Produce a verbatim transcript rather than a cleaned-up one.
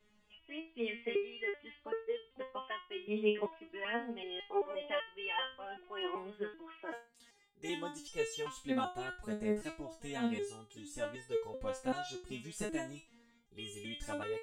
Il essayé le plus possible de ne pas faire payer les contribuables, mais on est arrivé à un virgule onze pour cent. Des modifications supplémentaires pourraient être apportées en raison du service de compostage prévu cette année. Les élus travaillent